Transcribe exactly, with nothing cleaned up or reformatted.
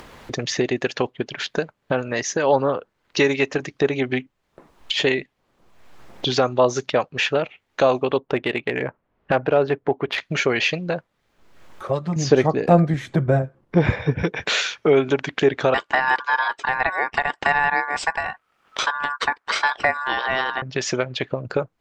seridir Tokyo Drift'te. Her neyse onu geri getirdikleri gibi şey düzenbazlık yapmışlar. Gal Gadot da geri geliyor. Yani birazcık boku çıkmış o işin de. Kadın sürekli... uçaktan düştü be. Öldürdükleri karakter. Öncesi bence kanka.